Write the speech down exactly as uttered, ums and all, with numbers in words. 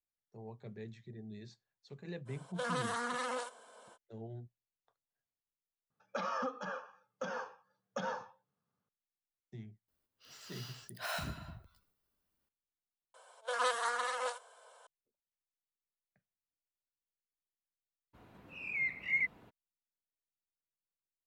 Então eu acabei adquirindo isso. Só que ele é bem comprido. Então. Sim. Sim, sim.